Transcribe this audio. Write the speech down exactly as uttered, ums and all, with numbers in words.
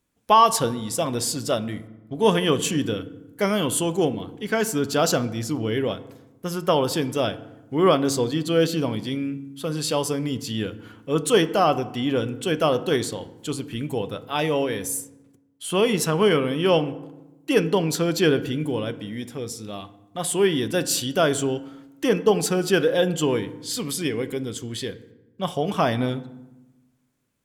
八成以上的市占率。不过很有趣的，刚刚有说过嘛，一开始的假想敌是微软，但是到了现在，微软的手机作业系统已经算是销声匿迹了，而最大的敌人、最大的对手就是苹果的 iOS， 所以才会有人用电动车界的苹果来比喻特斯拉。那所以也在期待说，电动车界的 Android 是不是也会跟着出现？那鸿海呢？